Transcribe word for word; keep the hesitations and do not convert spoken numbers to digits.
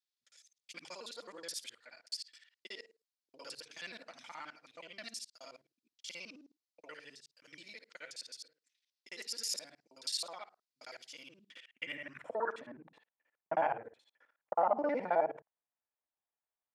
composed of aristocrats. It was dependent upon appointments of king or his immediate predecessor. Its descent was sought by king in important matters. Probably had